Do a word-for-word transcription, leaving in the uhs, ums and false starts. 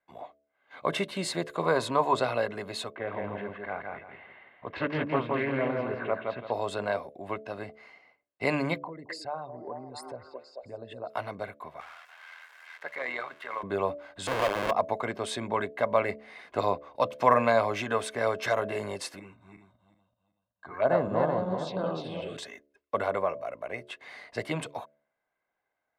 Očití svědkové znovu zahlédli vysokého muže v kápi. O tři dny později nalezli chlapce pohozeného u Vltavy, jen několik sáhů od místa, kde ležela Anna Berková. Také jeho tělo bylo zovaleno a pokryto symboly kabaly toho odporného židovského čarodějnictví. Kvareno musel zuřit, odhadoval Barbarič, zatímco